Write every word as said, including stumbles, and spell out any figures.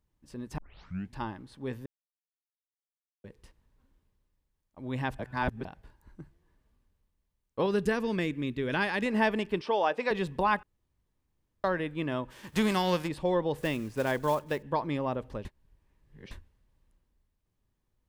and at times with it, we have to have it up. Oh, the devil made me do it. I, I didn't have any control. I think I just blacked started, you know, doing all of these horrible things that I brought that brought me a lot of pleasure.